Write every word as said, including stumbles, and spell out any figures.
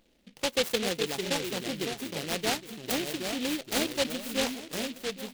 Professionnels de la santé de Canada, intitulé Introduction